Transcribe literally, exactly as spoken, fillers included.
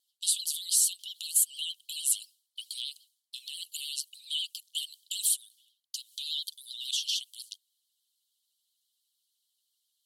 This one's very simple, but it's not easy, okay? And that is make an effort to build a relationship with